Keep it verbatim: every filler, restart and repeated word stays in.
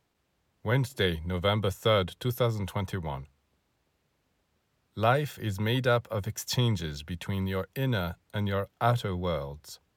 Wednesday, November third, two thousand twenty-one. Life is made up of exchanges between your inner and your outer worlds.